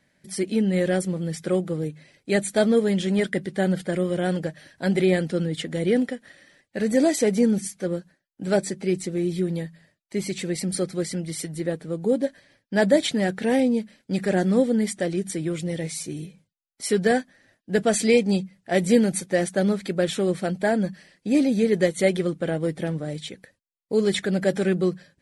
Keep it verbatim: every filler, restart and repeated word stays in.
Инны Эразмовны Строговой и отставного инженер-капитана второго ранга Андрея Антоновича Горенко родилась одиннадцатого — двадцать третьего июня тысяча восемьсот восемьдесят девятого года на дачной окраине некоронованной столицы Южной России. Сюда, до последней, одиннадцатой остановки Большого фонтана, еле-еле дотягивал паровой трамвайчик. Улочка, на которой был